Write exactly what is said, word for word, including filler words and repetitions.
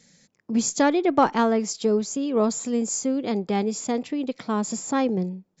We studied about Alex Josey, Rosaline Soon and Denis Santry in the class assignment.